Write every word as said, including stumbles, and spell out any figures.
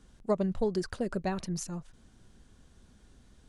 Robin pulled his cloak about himself.